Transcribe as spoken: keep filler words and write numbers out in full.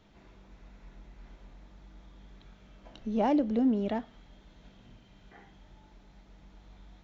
я люблю мира